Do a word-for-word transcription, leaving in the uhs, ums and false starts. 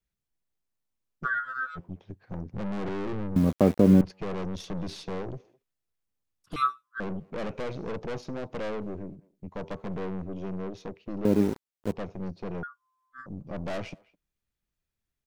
É complicado. Eu morei num apartamento que era no subsolo. Era, era, perto- era próximo à praia do Rio, em Copacabana, no Rio de Janeiro, só que ele era, o apartamento era abaixo.